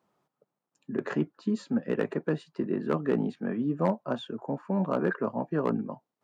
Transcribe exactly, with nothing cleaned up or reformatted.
Le cryptisme est la capacité des organismes vivants à se confondre avec leur environnement.